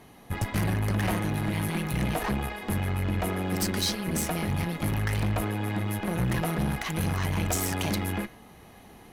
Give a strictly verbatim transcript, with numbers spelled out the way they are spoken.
美しい娘は涙に暮れ、愚か者は金を払い続ける。